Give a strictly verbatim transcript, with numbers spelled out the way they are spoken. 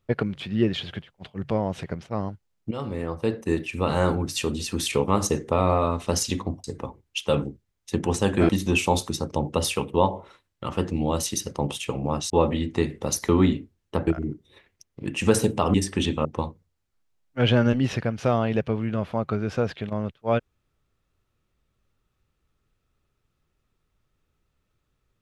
Ouais, comme tu dis, il y a des choses que tu contrôles pas, hein, c'est comme ça, hein. Non, mais en fait, euh, tu vois, un ou sur dix ou sur vingt c'est pas facile qu'on ne sait pas, je t'avoue. C'est pour ça que Ouais. plus de chances que ça tombe pas sur toi. Et en fait, moi, si ça tombe sur moi, c'est probabilité. Parce que oui, t'as peu- tu vas s'épargner ce que j'ai vraiment pas. Moi, j'ai un ami, c'est comme ça, hein, il a pas voulu d'enfant à cause de ça, parce que dans l'entourage,